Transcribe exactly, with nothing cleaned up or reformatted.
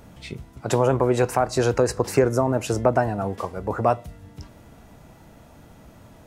A czy możemy powiedzieć otwarcie, że to jest potwierdzone przez badania naukowe? Bo chyba